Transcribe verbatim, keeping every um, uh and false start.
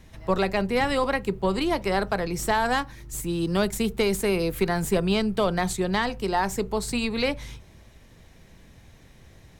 por la cantidad de obra que podría quedar paralizada si no existe ese financiamiento nacional que la hace posible.